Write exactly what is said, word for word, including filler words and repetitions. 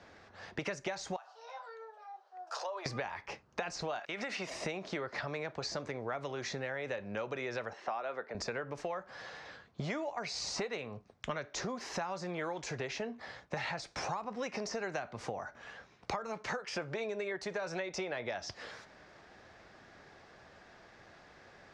Because guess what? Chloe's back. That's what. Even if you think you are coming up with something revolutionary that nobody has ever thought of or considered before, you are sitting on a two thousand year old tradition that has probably considered that before. Part of the perks of being in the year two thousand eighteen, I guess.